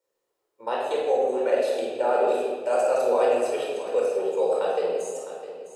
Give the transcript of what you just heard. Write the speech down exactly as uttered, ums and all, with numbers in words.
Manche Probleme entstehen dadurch, dass das nur eine Zwischensituation vorhanden ist.